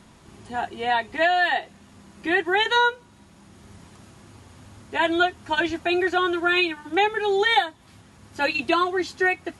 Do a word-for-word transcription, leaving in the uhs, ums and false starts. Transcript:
Yeah, good. Good rhythm. Go ahead and look, close your fingers on the rein, and remember to lift so you don't restrict the